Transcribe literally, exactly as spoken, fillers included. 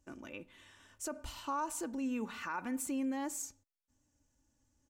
So possibly you haven't seen this,